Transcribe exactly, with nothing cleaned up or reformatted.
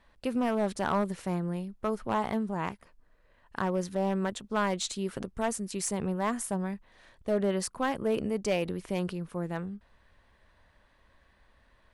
Give my love to all the family, both white and black. I was very much obliged to you for the presents you sent me last summer, though it is quite late in the day to be thanking for them.